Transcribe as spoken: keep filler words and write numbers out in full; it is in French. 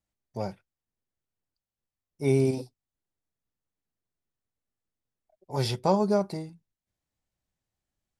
Ouais. Et ouais, j'ai pas regardé.